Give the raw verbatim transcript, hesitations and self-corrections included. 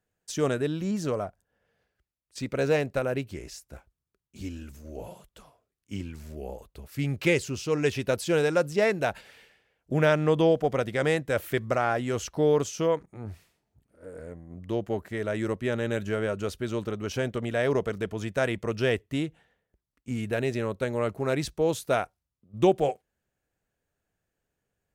dell'isola, si presenta la richiesta. Il vuoto, il vuoto, finché su sollecitazione dell'azienda, un anno dopo, praticamente a febbraio scorso, eh, dopo che la European Energy aveva già speso oltre duecentomila euro per depositare i progetti, i danesi non ottengono alcuna risposta. Dopo